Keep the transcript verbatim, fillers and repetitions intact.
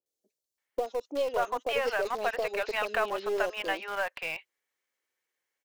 bajo tierra, bajo tierra, ¿no? Parece que al fin y al cabo eso también ayuda a que